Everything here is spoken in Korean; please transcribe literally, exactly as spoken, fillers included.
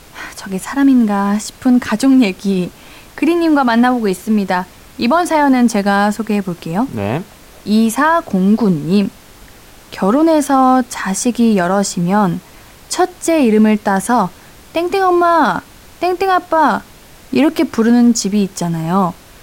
저게 사람인가 싶은 가족 얘기 그리님과 만나보고 있습니다. 이번 사연은 제가 소개해 볼게요. 네. 이사공구 님. 결혼해서 자식이 여럿이면 첫째 이름을 따서 땡땡엄마, 땡땡아빠 이렇게 부르는 집이 있잖아요.